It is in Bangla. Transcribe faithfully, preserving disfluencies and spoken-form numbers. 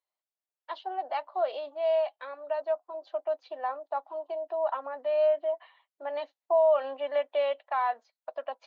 আসলে দেখো এই যে আমরা যখন ছোট ছিলাম তখন কিন্তু আমাদের মানে ফোন রিলেটেড কাজ অতটা